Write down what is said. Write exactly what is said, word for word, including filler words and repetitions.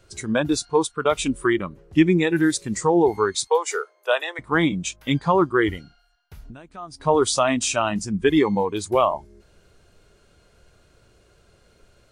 tremendous post-production freedom, giving editors control over exposure, dynamic range, and color grading. Nikon's color science shines in video mode as well.